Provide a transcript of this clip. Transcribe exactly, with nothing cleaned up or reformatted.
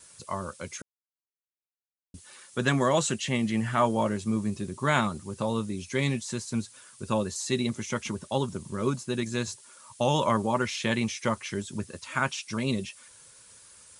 are attributed. But then we're also changing how water is moving through the ground with all of these drainage systems, with all this city infrastructure, with all of the roads that exist. All our water shedding structures with attached drainage